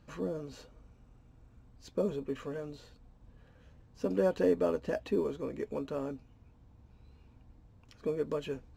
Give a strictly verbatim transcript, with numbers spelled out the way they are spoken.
friends, supposedly friends. Someday I'll tell you about a tattoo I was going to get one time. I was going to get a bunch of